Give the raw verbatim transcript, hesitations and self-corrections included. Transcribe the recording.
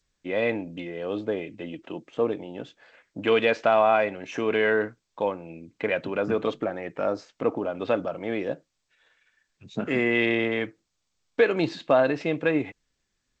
en videos de, de YouTube sobre niños, yo ya estaba en un shooter con criaturas de otros planetas procurando salvar mi vida. Eh, pero mis padres siempre dijeron,